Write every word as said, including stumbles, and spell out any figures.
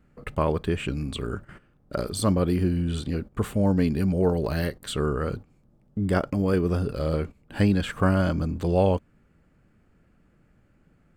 politicians or uh, somebody who's, you know, performing immoral acts or uh, gotten away with a, a heinous crime and the law